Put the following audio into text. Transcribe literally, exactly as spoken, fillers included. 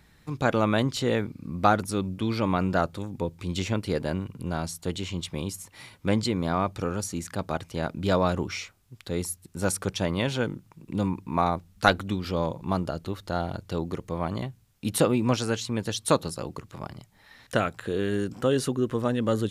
W parlamencie bardzo dużo mandatów, bo pięćdziesiąt jeden na sto dziesięć miejsc, będzie miała prorosyjska partia Białaruś. To jest zaskoczenie, że no, ma tak dużo mandatów ta, to ugrupowanie. I co, i może zacznijmy też, co to za ugrupowanie? Tak, to jest ugrupowanie bardzo